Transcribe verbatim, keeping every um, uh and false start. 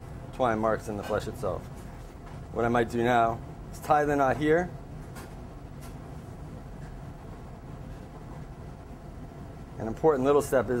twine marks in the flesh itself. What I might do now is tie the knot here. An important little step is